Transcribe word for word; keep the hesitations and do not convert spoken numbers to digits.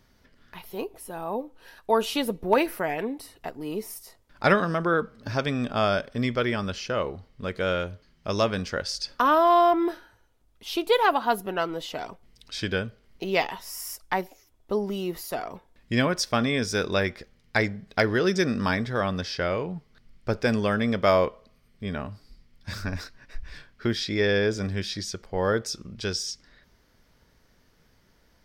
I think so. Or she has a boyfriend, at least. I don't remember having uh, anybody on the show, like a, a love interest. Um, she did have a husband on the show. She did? Yes, I th- believe so. You know what's funny is that, like, I, I really didn't mind her on the show, but then learning about, you know, who she is and who she supports just...